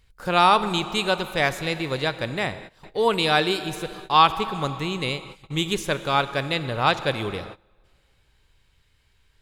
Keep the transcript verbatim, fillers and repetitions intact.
खराब नीतिगत फैसलें दी वजह कन्नै होने आह्‌ली इस आर्थिक मंदी ने मिगी सरकार कन्नै नराज करी ओड़ेआ।